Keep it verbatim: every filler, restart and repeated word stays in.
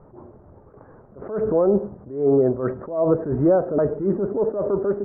The first one being in verse twelve, it says, yes, and Jesus will suffer persecution